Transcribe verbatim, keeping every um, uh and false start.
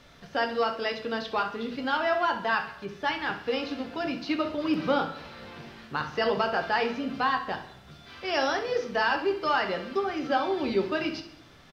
Sabe do Atlético nas quartas de final é o Adap, que sai na frente do Coritiba com o Ivan. Marcelo Batatais empata. Eanes dá a vitória, dois a um, e o Coritiba